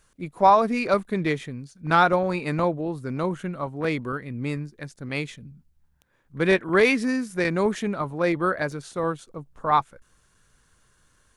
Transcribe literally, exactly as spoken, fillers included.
Equality of conditions not only ennobles the notion of labor in men's estimation, but it raises the notion of labor as a source of profit.